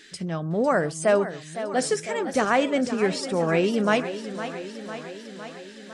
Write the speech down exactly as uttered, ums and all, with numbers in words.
to know more. So let's just kind of dive into your story. You might, you might, you might, you might